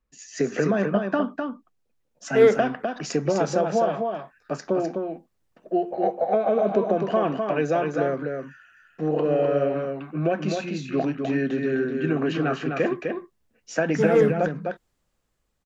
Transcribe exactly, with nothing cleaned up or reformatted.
c'est vraiment important. Ça impacte et c'est bon à savoir. Parce qu'on on, on, on peut comprendre, par exemple, pour euh, moi qui suis d'une origine africaine, ça a des grands impacts